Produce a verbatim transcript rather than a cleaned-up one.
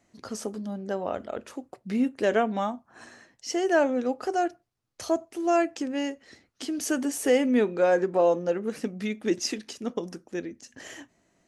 Kasabın önünde varlar. Çok büyükler ama şeyler böyle o kadar tatlılar ki ve kimse de sevmiyor galiba onları böyle büyük ve çirkin oldukları için.